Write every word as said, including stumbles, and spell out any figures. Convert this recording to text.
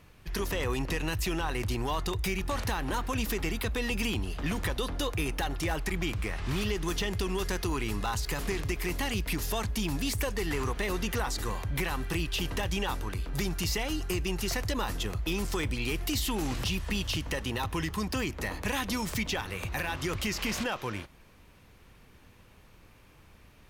Trofeo internazionale di nuoto che riporta a Napoli Federica Pellegrini, Luca Dotto e tanti altri big. milleduecento nuotatori in vasca per decretare i più forti in vista dell'Europeo di Glasgow. Grand Prix Città di Napoli, ventisei e ventisette maggio. Info e biglietti su g p cittadinapoli punto it. Radio ufficiale, Radio Kiss Kiss Napoli.